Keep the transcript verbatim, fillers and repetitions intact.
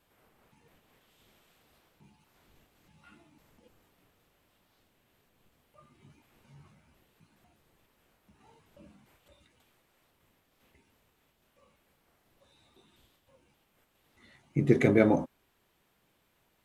Intercambiamo